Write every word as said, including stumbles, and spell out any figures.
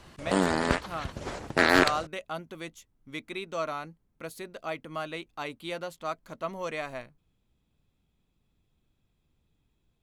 ਮੈਂ ਚਿੰਤਤ ਹਾਂ। ਸਾਲ ਦੇ ਅੰਤ ਵਿੱਚ ਵਿਕਰੀ ਦੌਰਾਨ ਪ੍ਰਸਿੱਧ ਆਈਟਮਾਂ ਲਈ ਆਈਕੀਆ ਦਾ ਸਟਾਕ ਖਤਮ ਹੋ ਰਿਹਾ ਹੈ।